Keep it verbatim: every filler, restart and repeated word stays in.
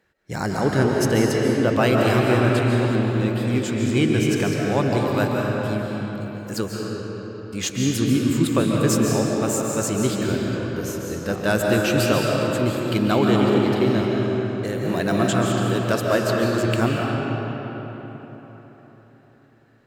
Ja, Lautern ist da jetzt oben dabei. Die haben wir natürlich auch in Kiel schon gesehen. Das ist ganz ordentlich, aber die, also, die spielen soliden Fußball und wissen auch, was, was sie nicht können. Das, da, da ist Dirk Schuster auch, finde ich, genau der richtige Trainer, äh, um einer Mannschaft äh, das beizubringen, was sie kann.